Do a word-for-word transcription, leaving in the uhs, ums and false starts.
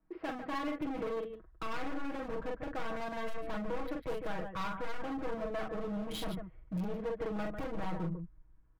സംസാരത്തിനിടയിൽ ആളുകളുടെ മുഖത്ത് കാണാനായ സന്തോഷത്തേക്കാൾ ആഹ്ലാദം തോന്നുന്ന ഒരു നിമിഷം ജീവിതത്തിൽ മറ്റുണ്ടാകും.